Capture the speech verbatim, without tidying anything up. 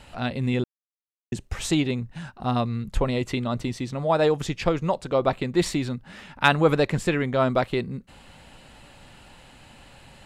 uh, in the preceding um, twenty eighteen nineteen season, and why they obviously chose not to go back in this season, and whether they're considering going back in